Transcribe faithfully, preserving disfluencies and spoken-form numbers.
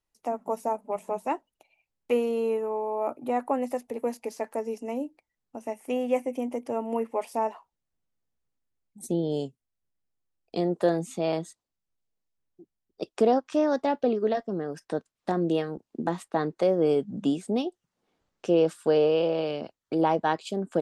esta cosa forzosa, pero ya con estas películas que saca Disney, o sea, sí, ya se siente todo muy forzado. Sí, entonces, creo que otra película que me gustó también bastante de Disney, que fue live action, fue